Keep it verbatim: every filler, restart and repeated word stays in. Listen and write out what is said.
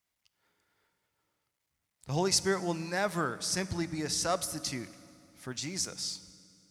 The Holy Spirit will never simply be a substitute for Jesus.